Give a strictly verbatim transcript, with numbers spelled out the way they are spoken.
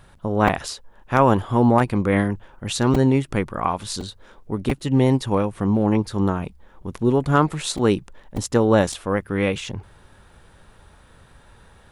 Alas, how unhomelike and barren are some of the newspaper offices where gifted men toil from morning till night, with little time for sleep and still less for recreation.